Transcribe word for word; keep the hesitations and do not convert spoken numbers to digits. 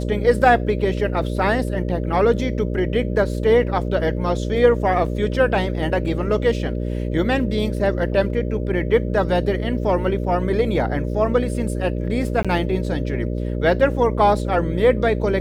Forecasting is the application of science and technology to predict the state of the atmosphere for a future time and a given location. Human beings have attempted to predict the weather informally for millennia and formally since at least the nineteenth century. Weather forecasts are made by collecting